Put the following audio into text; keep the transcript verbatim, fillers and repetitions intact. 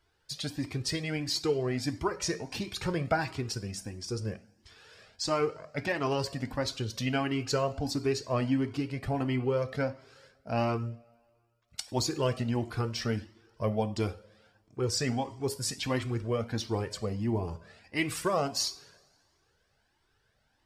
It's just the continuing stories, and Brexit keeps coming back into these things, doesn't it? So again, I'll ask you the questions. Do you know any examples of this? Are you a gig economy worker? Um, what's it like in your country? I wonder. We'll see what, what's the situation with workers' rights where you are. In France,